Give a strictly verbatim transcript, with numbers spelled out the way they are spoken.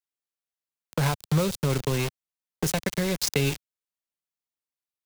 Perhaps most notably, the Secretary of State